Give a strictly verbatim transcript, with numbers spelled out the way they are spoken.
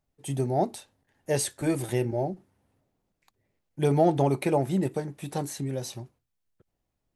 Tu demandes, est-ce que vraiment le monde dans lequel on vit n'est pas une putain de simulation?